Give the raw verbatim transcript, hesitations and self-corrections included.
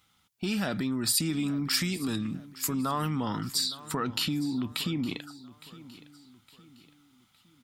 He had been receiving treatment for nine months for acute leukemia.